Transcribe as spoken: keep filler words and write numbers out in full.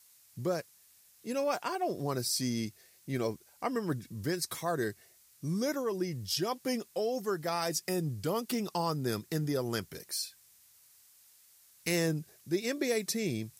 But you know what? I don't want to see, you know, I remember Vince Carter literally jumping over guys and dunking on them in the Olympics. And the N B A team